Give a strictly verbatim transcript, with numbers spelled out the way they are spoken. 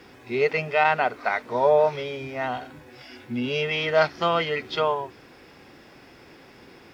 que tengan harta comida. Mi vida soy el chofer.